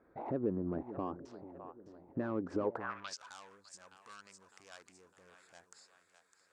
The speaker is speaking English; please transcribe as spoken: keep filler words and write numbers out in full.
heaven in my thoughts, now exulting on my powers, now burning with the idea of their effects.